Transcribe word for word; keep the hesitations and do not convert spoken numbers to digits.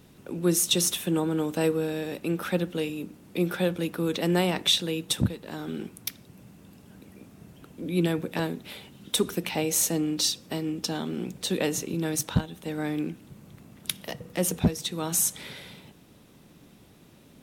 was just phenomenal. They were incredibly, incredibly good, and they actually took it, um, you know, uh, took the case and and um, took as you know as part of their own, as opposed to us.